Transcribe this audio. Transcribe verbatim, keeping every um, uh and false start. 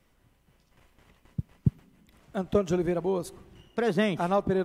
Antônio de Oliveira Bosco. Presente. Arnaldo Pereira